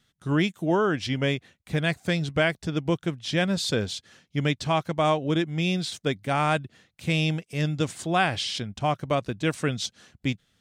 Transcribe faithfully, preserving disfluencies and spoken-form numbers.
Greek words. You may connect things back to the book of Genesis. You may talk about what it means that God came in the flesh and talk about the difference between